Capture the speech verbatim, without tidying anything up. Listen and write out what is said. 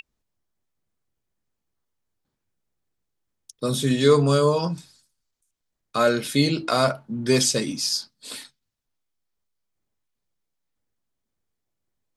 Entonces yo muevo alfil a D seis.